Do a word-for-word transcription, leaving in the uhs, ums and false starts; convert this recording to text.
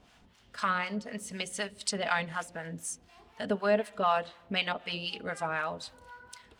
kind and submissive to their own husbands, that the word of God may not be reviled.